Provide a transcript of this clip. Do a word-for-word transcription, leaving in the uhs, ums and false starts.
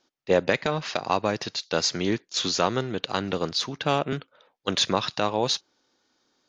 Der Bäcker verarbeitet das Mehl zusammen mit anderen Zutaten und macht daraus